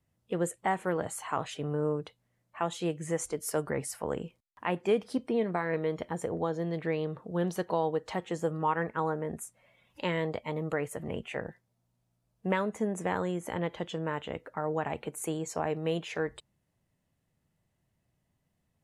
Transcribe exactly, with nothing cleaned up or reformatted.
It was effortless how she moved, how she existed so gracefully. I did keep the environment as it was in the dream, whimsical with touches of modern elements and an embrace of nature. Mountains, valleys, and a touch of magic are what I could see, so I made sure to